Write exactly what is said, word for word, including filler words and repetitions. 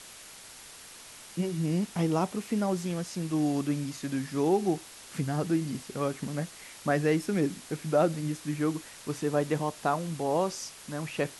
Uhum. Aí lá pro finalzinho, assim, do, do início do jogo. Final do início, é ótimo, né? Mas é isso mesmo. No final do início do jogo, você vai derrotar um boss, né? Um chefe